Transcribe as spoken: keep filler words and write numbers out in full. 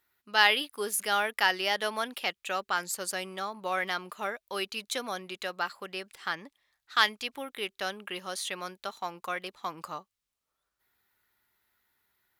বাৰী কোঁছগাঁৱৰ কালিয়াদমন ক্ষেত্ৰ পাঞ্চজন্য বৰনামঘৰ ঐতিহ্যমণ্ডিত বাসুদেৱ থান শান্তিপুৰ কীৰ্তন গৃহ শ্ৰীমন্ত শংকৰদেৱ সংঘ